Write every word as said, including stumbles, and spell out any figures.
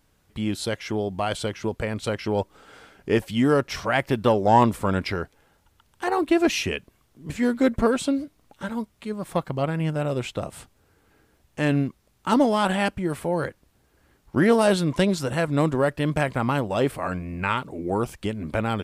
sexual, bisexual, pansexual. If you're attracted to lawn furniture, I don't give a shit. If you're a good person, I don't give a fuck about any of that other stuff. And I'm a lot happier for it. Realizing things that have no direct impact on my life are not worth getting bent out of